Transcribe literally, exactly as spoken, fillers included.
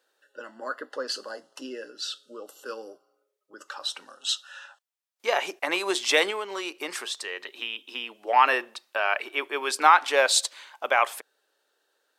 then a marketplace of ideas will fill with customers. Yeah, he, and he was genuinely interested. He he wanted, uh, it, it was not just about